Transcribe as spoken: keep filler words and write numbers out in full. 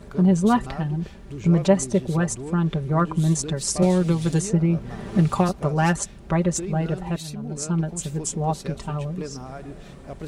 In his left hand, the majestic west front of York Minster soared over the city and caught the last brightest light of heaven on the summits of its lofty towers.